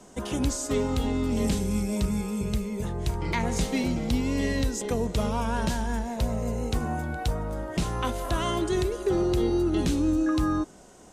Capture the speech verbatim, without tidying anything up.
I can see as the years go by, I found in you